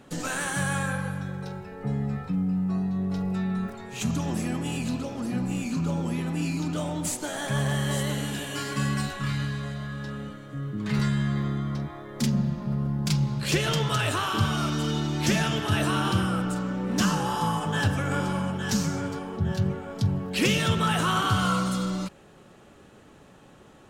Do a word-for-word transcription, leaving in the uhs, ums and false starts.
You don't hear me, you don't hear me, you don't hear me, you don't stand. Kill my heart, kill my heart, now or never, never, never. Kill my heart.